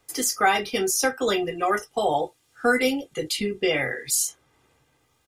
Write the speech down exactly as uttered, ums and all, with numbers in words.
described him circling the North Pole, herding the two bears.